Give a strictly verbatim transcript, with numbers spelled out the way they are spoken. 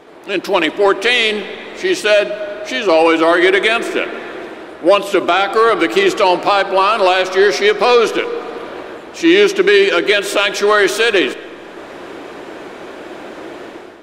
In twenty fourteen, she said she's always argued against it. Once a backer of the Keystone Pipeline, last year she opposed it. She used to be against sanctuary cities.